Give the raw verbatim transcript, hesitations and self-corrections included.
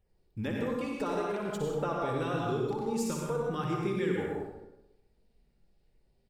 Networking કાર્યક્રમ છોડતા પહેલા લોકોની સંપર્ક માહિતી મેળવો.